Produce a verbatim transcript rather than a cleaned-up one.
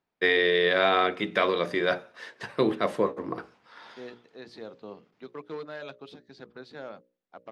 te ha quitado la ciudad de alguna forma. Sí, es cierto. Yo creo que una de las cosas que se aprecia, aparte